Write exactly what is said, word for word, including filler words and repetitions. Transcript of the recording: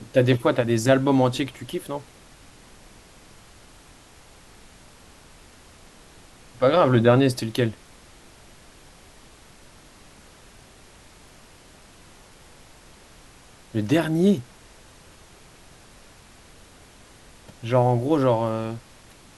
T'as des fois, t'as des albums entiers que tu kiffes, non? Pas grave, le dernier, c'était lequel? Le dernier? Genre, en gros, genre. euh,